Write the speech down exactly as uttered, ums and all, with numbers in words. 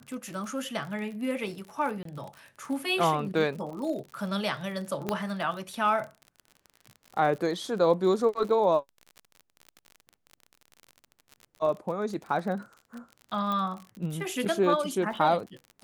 就只能说是两个人约着一块儿运动，除非是你走路、嗯、可能两个人走路还能聊个天儿。哎，对，是的，我比如说我跟我呃朋友一起爬山。啊、嗯，确实跟朋友一起爬山、就是、